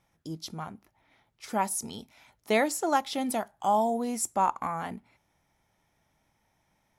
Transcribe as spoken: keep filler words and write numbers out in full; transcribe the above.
each month. Trust me, their selections are always spot on.